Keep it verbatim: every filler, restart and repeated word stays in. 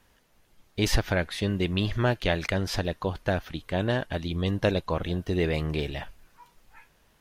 Esa fracción de misma que alcanza la costa africana alimenta la corriente de Benguela.